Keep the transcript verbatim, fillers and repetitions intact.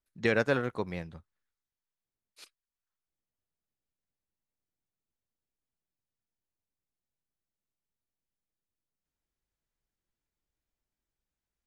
De verdad te lo recomiendo.